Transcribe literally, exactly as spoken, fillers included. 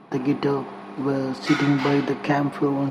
The guitar were sitting by the campfire.